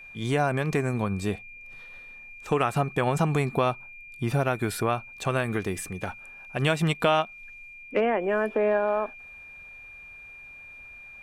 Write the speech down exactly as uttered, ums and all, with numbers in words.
이해하면 되는 건지 서울 아산병원 산부인과 이사라 교수와 전화 연결돼 있습니다. 안녕하십니까? 네, 안녕하세요.